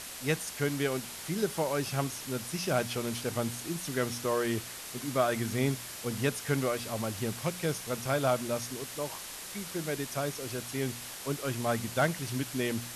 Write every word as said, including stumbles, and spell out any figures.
jetzt können wir, und viele von euch haben es mit Sicherheit schon in Stefans Instagram-Story und überall gesehen, und jetzt können wir euch auch mal hier im Podcast dran teilhaben lassen und noch viel, viel mehr Details euch erzählen und euch mal gedanklich mitnehmen,